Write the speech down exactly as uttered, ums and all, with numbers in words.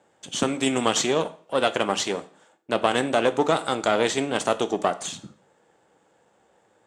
són d'inhumació o de cremació, depenent de l'època en què haguessin estat ocupats.